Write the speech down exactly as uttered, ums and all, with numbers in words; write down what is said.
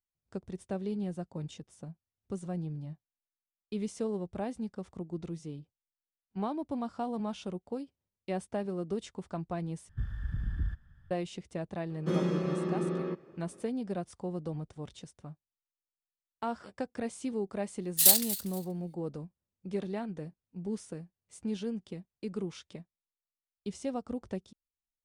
Как представление закончится, позвони мне. И веселого праздника в кругу друзей. Мама помахала Маше рукой и оставила дочку в компании дающих театральной новогодней сказки на сцене городского дома творчества. Ах, как красиво украсили здание к Новому году! Гирлянды, бусы, снежинки, игрушки. И все вокруг такие